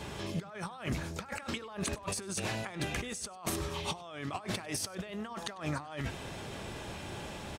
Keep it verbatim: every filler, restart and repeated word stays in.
Go home, pack up your lunch boxes and piss off home. Okay, so they're not going home.